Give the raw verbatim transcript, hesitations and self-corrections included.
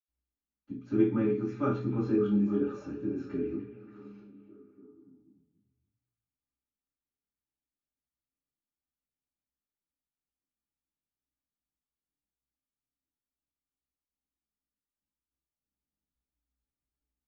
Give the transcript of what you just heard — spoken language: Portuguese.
Tipo, saber como é que aquilo se faz. Tu consegues-me dizer a receita desse caril?